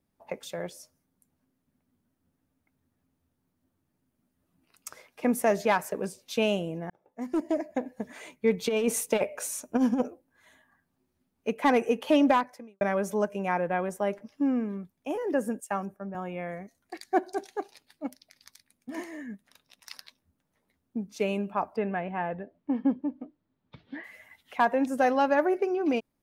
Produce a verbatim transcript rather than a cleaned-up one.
pictures. Kim says, yes, it was Jane. Your J sticks. It kind of, it came back to me when I was looking at it. I was like, hmm, Anne doesn't sound familiar. Jane popped in my head. Catherine says, I love everything you made.